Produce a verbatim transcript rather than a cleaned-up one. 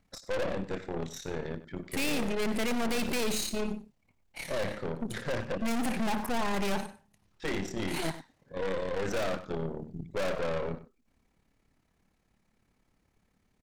trasparente forse, più che... Sì, diventeremo dei pesci. Ecco. Dentro un acquario. Sì, sì, eh, esatto, guarda...